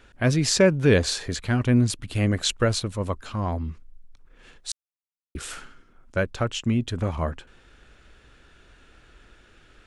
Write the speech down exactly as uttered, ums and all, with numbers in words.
As he said this, his countenance became expressive of a calm, safe, that touched me to the heart.